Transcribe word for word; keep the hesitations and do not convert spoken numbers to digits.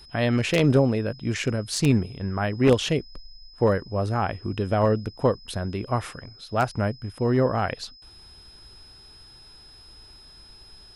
I am ashamed only that you should have seen me in my real shape, for it was I who devoured the corpse and the offerings last night before your eyes."